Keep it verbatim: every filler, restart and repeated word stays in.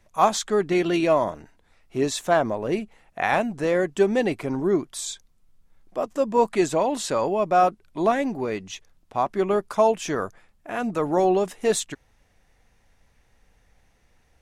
Oscar de Leon, his family, and their Dominican roots. But the book is also about language, popular culture, and the role of history.